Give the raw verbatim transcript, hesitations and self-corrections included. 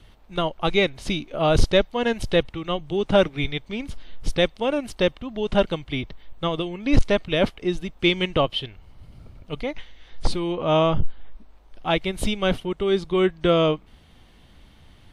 Now again see uh, step one and step two, now both are green. It means step one and step two both are complete. Now the only step left is the payment option. Okay, so uh, I can see my photo is good. uh,